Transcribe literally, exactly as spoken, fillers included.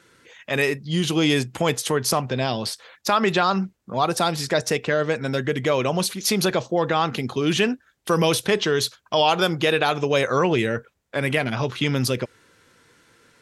And it usually is points towards something else. Tommy John, a lot of times these guys take care of it and then they're good to go. It almost seems like a foregone conclusion for most pitchers. A lot of them get it out of the way earlier. And again, I hope humans like